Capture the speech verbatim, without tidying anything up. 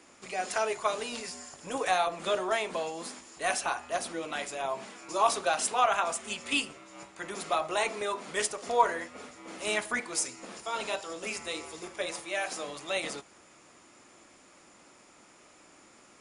We got Talib Kweli's new album, Gutter Rainbows. That's hot. That's a real nice album. We also got Slaughterhouse E P, produced by Black Milk, Mister Porter, and Frequency. Finally got the release date for Lupe's Fiasco's Layers.